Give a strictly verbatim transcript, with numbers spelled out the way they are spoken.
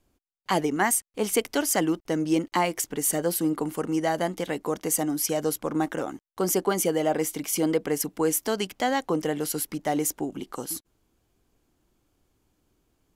Además, el sector salud también ha expresado su inconformidad ante recortes anunciados por Macron, consecuencia de la restricción de presupuesto dictada contra los hospitales públicos.